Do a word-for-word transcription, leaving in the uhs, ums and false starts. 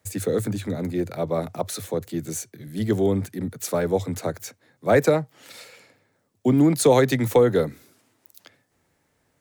was die Veröffentlichung angeht, aber ab sofort geht es wie gewohnt im Zwei-Wochen-Takt weiter. Und nun zur heutigen Folge.